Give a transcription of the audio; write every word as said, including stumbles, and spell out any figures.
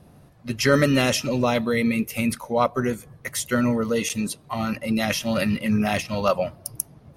The German National Library maintains cooperative external relations on a national and international level.